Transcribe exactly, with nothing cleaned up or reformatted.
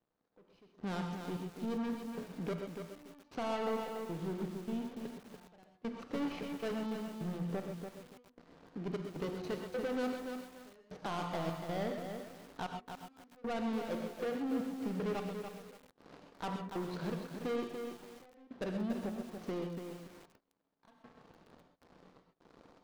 Očistná do sálu živých praktické školní místo, kde bude předvedeno A E T a aplikovaný externí fibrilátor a budou shrnuty první pokusy.